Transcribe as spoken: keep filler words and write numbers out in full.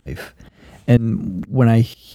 life. And when I